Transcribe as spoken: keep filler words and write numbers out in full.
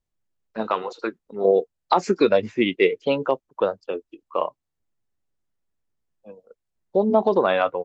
なんかもうちょっと、もう、熱くなりすぎて、喧嘩っぽくなっちゃうっていうか、うん、こんなことないなと